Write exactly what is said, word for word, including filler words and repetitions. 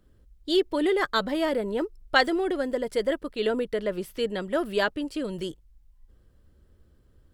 ఈ పులుల అభయారణ్యం పదమూడు వందల చదరపు కిలోమీటర్ల విస్తీర్ణంలో వ్యాపించి ఉంది.